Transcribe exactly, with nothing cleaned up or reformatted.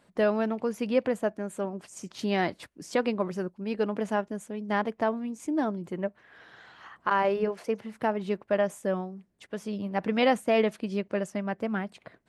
Então eu não conseguia prestar atenção se tinha, tipo, se tinha alguém conversando comigo, eu não prestava atenção em nada que estavam me ensinando, entendeu? Aí eu sempre ficava de recuperação. Tipo assim, na primeira série eu fiquei de recuperação em matemática.